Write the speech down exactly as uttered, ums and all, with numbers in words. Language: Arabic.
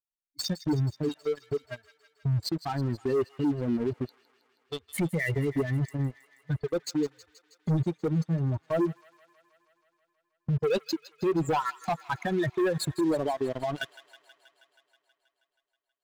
شكل المسلسل دوت بيبقى موصوف عامل ازاي، حلو ولا وحش، في تعداد يعني مثلا ما تقعدش تيجي تكتب مثلا مقال، ما تقعدش ترزع صفحة كاملة كده سطور ورا بعض ورا بعض،